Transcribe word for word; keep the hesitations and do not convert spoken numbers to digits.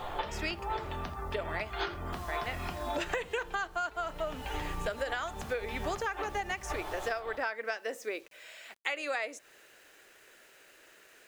Next week, don't worry, I'm pregnant. But um, something else, but we'll talk about that next week. That's not what we're talking about this week. Anyways.